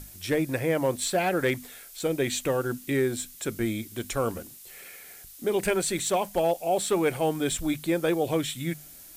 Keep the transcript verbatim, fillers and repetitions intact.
Jaden Ham on Saturday. Sunday's starter is to be determined. Middle Tennessee softball also at home this weekend. They will host U